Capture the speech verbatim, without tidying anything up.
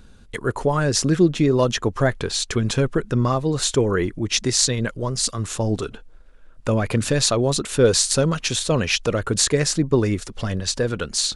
It requires little geological practice to interpret the marvelous story which this scene at once unfolded, though I confess I was at first so much astonished that I could scarcely believe the plainest evidence.